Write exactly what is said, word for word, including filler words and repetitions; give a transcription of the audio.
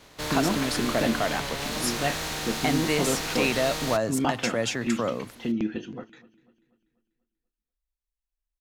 customers and credit card applicants. And this data was a treasure trove. Continue his work.